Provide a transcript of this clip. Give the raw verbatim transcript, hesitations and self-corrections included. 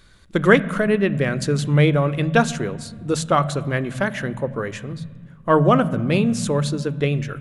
The great credit advances made on industrials, the stocks of manufacturing corporations, are one of the main sources of danger.